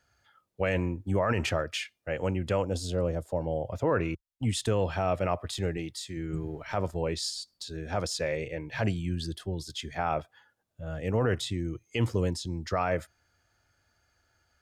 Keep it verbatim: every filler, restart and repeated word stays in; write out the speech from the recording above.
when you aren't in charge, right? When you don't necessarily have formal authority, you still have an opportunity to have a voice, to have a say, and how to use the tools that you have uh, in order to influence and drive